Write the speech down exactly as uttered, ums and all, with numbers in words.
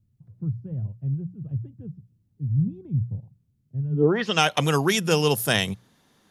for sale. And this is, I think this is meaningful. And the reason I, I'm going to read the little thing